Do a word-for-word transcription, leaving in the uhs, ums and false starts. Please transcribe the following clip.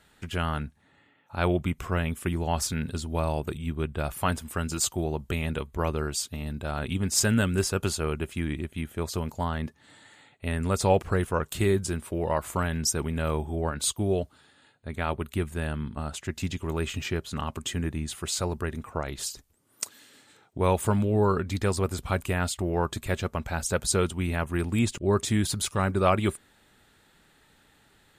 John, I will be praying for you, Lawson, as well, that you would uh, find some friends at school, a band of brothers, and uh, even send them this episode if you if you feel so inclined. And let's all pray for our kids and for our friends that we know who are in school, that God would give them uh, strategic relationships and opportunities for celebrating Christ. Well, for more details about this podcast or to catch up on past episodes we have released or to subscribe to the audio